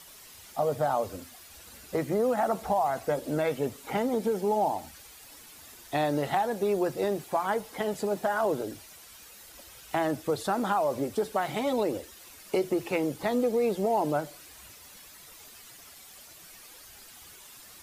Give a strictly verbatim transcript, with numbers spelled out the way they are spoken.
of a thousand. If you had a part that measured ten inches long, and it had to be within five-tenths of a thousand, and for somehow, if you just by handling it, it became ten degrees warmer,